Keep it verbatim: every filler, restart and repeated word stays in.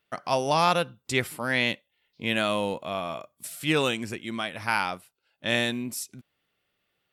a lot of different, you know, uh, feelings that you might have. And